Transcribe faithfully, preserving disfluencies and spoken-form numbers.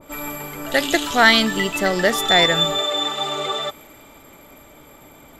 Check the client detail list item.